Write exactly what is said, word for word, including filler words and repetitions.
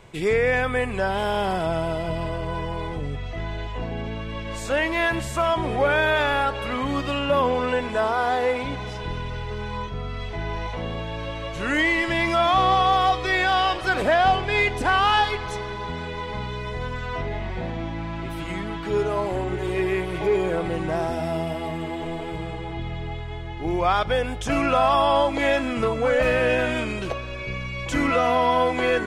Hear me now, singing somewhere through the lonely night, dreaming of the arms that held me tight. If you could only hear me now. Oh, I've been too long in the wind, too long in